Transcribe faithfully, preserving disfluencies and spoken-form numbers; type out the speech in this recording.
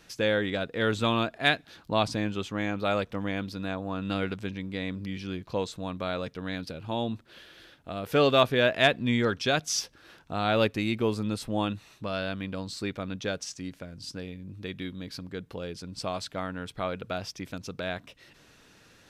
there. You got Arizona at Los Angeles Rams. I like the Rams in that one. Another division game, usually a close one, but I like the Rams at home. Uh, Philadelphia at New York Jets. Uh, I like the Eagles in this one, but I mean, don't sleep on the Jets defense. They they do make some good plays, and Sauce Gardner is probably the best defensive back